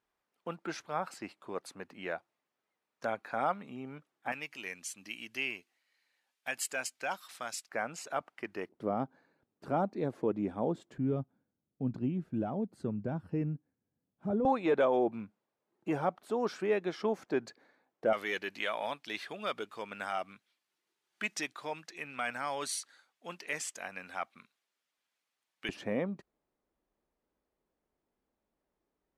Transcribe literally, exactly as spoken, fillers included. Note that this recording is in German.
und besprach sich kurz mit ihr. Da kam ihm eine glänzende Idee. Als das Dach fast ganz abgedeckt war, trat er vor die Haustür und rief laut zum Dach hin: »Hallo, ihr da oben! Ihr habt so schwer geschuftet, da werdet ihr ordentlich Hunger bekommen haben. Bitte kommt in mein Haus und esst einen Happen.« Beschämt